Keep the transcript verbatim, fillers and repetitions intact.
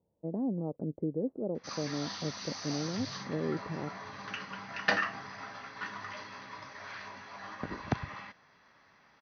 And welcome to this little corner of the internet where we talk